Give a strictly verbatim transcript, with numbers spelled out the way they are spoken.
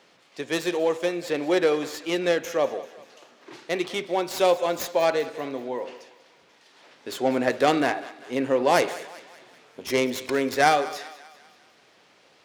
to visit orphans and widows in their trouble, and to keep oneself unspotted from the world. This woman had done that in her life. James brings out